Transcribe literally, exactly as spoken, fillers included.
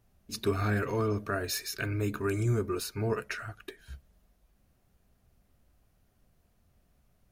to higher oil prices and make renewables more attractive.